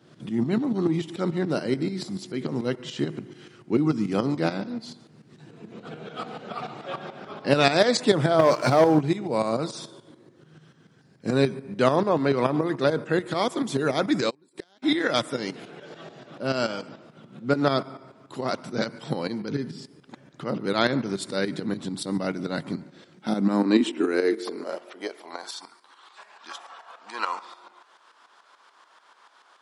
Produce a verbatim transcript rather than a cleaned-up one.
Do you remember when we used to come here in the eighties and speak on the lectureship, and we were the young guys? And I asked him how, how old he was, and it dawned on me, well, I'm really glad Perry Cotham's here. I'd be the oldest guy here, I think. Uh, but not quite to that point, but it's quite a bit. I am to the stage. I mentioned somebody that I can hide my own Easter eggs and my forgetfulness and just, you know,